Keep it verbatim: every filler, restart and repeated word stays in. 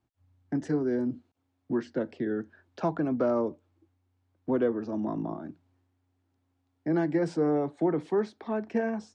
until then, we're stuck here talking about whatever's on my mind. And I guess uh, for the first podcast,